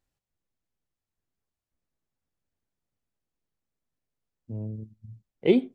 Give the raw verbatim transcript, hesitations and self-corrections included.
嗯，诶，